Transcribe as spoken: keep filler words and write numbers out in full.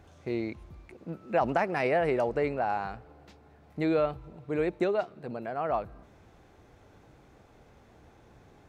Thì động tác này á, thì đầu tiên là như video clip trước á, thì mình đã nói rồi,